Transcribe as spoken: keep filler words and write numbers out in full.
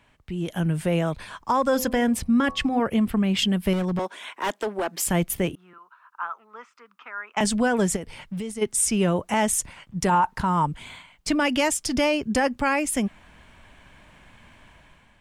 be unveiled. All those events, much more information available at the websites that you uh, listed, Carrie, as well as at visit cos dot com. To my guest today, Doug Price. And